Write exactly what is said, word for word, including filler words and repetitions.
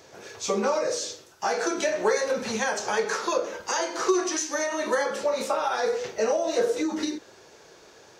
So notice, I could get random p hats. I could. I could just randomly grab twenty-five and only a few people.